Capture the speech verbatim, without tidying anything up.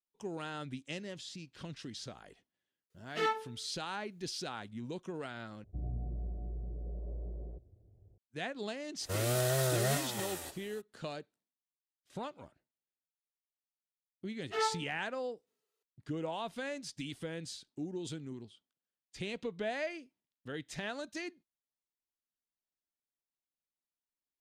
around the N F C countryside, all right, from side to side, you look around, that landscape, there is no clear-cut front run. What are you going to do? Seattle, good offense, defense, oodles and noodles. Tampa Bay, very talented.